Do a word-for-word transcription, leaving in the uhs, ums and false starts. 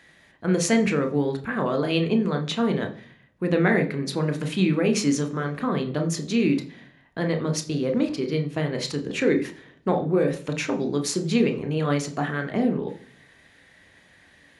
And the centre of world power lay in inland China, with Americans one of the few races of mankind unsubdued, and it must be admitted, in fairness to the truth, not worth the trouble of subduing in the eyes of the Han Errol.